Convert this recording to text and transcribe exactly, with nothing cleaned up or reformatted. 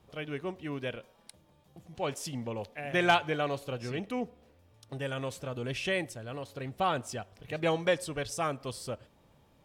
tra i due computer un po' il simbolo eh. della, della nostra gioventù, sì. della nostra adolescenza, della nostra infanzia, perché abbiamo un bel Super Santos